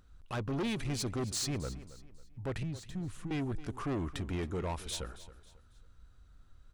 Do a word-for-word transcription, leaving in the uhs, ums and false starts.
I believe he's a good seaman, but he's too free with the crew to be a good officer.